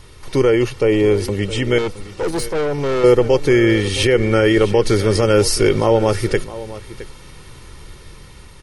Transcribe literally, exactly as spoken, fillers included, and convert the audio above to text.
które już tutaj widzimy. Pozostają roboty ziemne i roboty związane z małą architekturą.